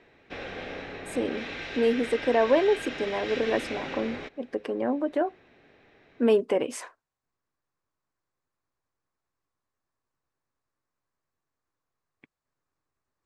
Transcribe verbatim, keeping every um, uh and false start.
Sí, me dijiste que era bueno, si tiene algo relacionado con el pequeño hongo, yo me interesa.